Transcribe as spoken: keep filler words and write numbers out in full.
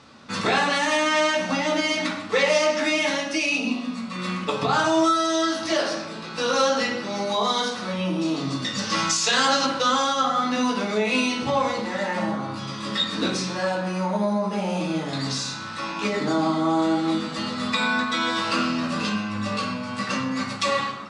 Brown-eyed women, red grenadine. The bottle was dust, the liquor was cream. Sound of the thunder with the rain pouring down. Looks like the old man's getting on.